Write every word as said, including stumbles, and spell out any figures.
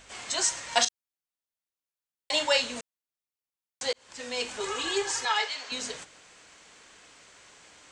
just a any way you use it to make the leaves. Now I didn't use it